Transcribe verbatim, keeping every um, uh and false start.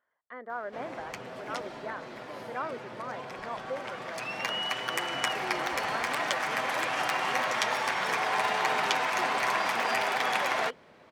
And I remember, when I was young, that I was admired for not being aggressive.